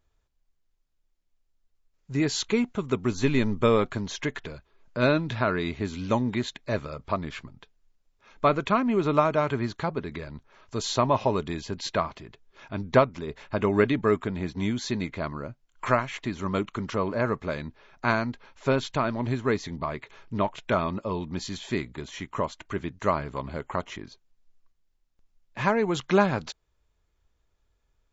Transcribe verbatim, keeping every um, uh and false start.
The escape of the Brazilian boa constrictor earned Harry his longest ever punishment. By the time he was allowed out of his cupboard again, the summer holidays had started, and Dudley had already broken his new cine camera, crashed his remote-control aeroplane, and, first time on his racing bike, knocked down old Missus Figg as she crossed Privet Drive on her crutches. Harry was glad.